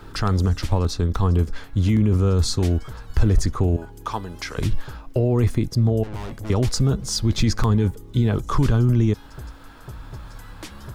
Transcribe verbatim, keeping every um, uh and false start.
transmetropolitan kind of universal political commentary, or if it's more like The Ultimates, which is kind of, you know, could only